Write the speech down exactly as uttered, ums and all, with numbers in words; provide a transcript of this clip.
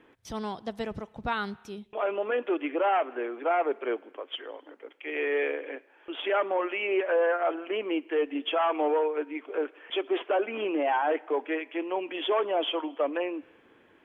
sono davvero preoccupanti? È un momento di grave, grave preoccupazione, perché siamo lì eh, al limite, diciamo, di, eh, c'è questa linea, ecco, che, che non bisogna assolutamente